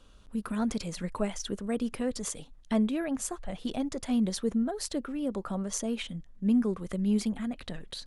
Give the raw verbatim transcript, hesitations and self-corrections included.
We granted his request with ready courtesy, and during supper he entertained us with most agreeable conversation, mingled with amusing anecdotes.